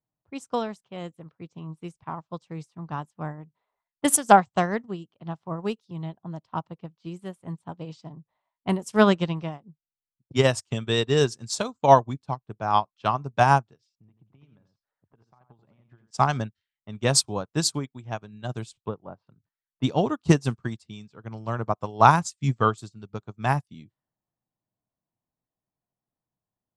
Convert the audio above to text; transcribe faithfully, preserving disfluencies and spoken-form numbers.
preschoolers, kids, and preteens these powerful truths from God's Word. This is our third week in a four week unit on the topic of Jesus and salvation, and it's really getting good. Yes, Kimba, it is. And so far, we've talked about John the Baptist, Nicodemus, the disciples Andrew and Simon. And guess what? This week, we have another split lesson. The older kids and preteens are going to learn about the last few verses in the book of Matthew.